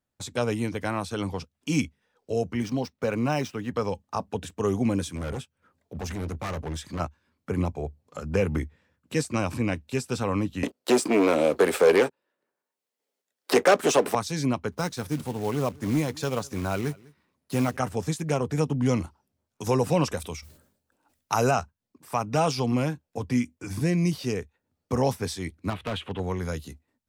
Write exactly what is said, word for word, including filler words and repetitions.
βασικά δεν γίνεται κανένας έλεγχος ή ο οπλισμός περνάει στο γήπεδο από τις προηγούμενες ημέρες, όπως γίνεται πάρα πολύ συχνά πριν από ντέρμπι και στην Αθήνα και στη Θεσσαλονίκη και στην uh, περιφέρεια, και κάποιος αποφασίζει να πετάξει αυτή τη φωτοβολίδα από τη μία εξέδρα στην άλλη και να καρφωθεί στην καροτίδα του Μπιώνα. Δολοφόνος κι αυτός. Αλλά φαντάζομαι ότι δεν είχε πρόθεση να φτάσει η φωτοβολίδα εκεί.